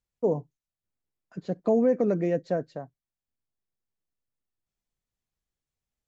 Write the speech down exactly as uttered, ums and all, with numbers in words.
तो अच्छा, कौवे को लग गई, अच्छा अच्छा।